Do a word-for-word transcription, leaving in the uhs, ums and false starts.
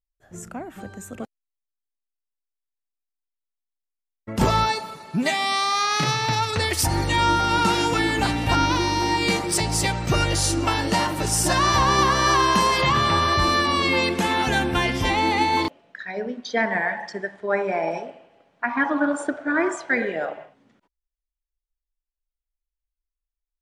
scarf with this little now there's nowhere to hide since you push my life aside. I'm out of my head. Kylie Jenner to the foyer. I have a little surprise for you.